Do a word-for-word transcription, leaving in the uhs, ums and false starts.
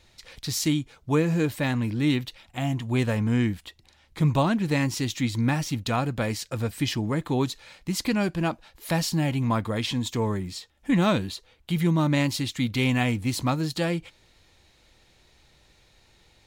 to see where her family lived and where they moved. Combined with Ancestry's massive database of official records, this can open up fascinating migration stories. Who knows? Give your mum Ancestry D N A this Mother's Day